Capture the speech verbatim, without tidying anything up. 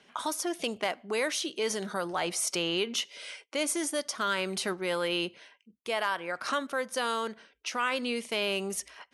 also think that where she is in her life stage, this is the time to really get out of your comfort zone, try new things,